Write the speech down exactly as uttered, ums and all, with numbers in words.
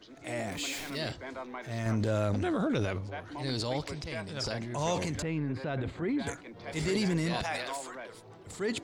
Ash. Yeah. And um, I've never heard of that before. And it was all contained inside your All contained inside the freezer. It didn't even impact yeah. the, fr- the fridge